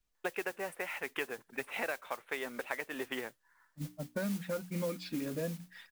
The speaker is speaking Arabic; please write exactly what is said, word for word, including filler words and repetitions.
كده فيها سحر كده، بتتحرك حرفيا بالحاجات اللي فيها. حرفيا مش عارف ليه ما قلتش اليابان،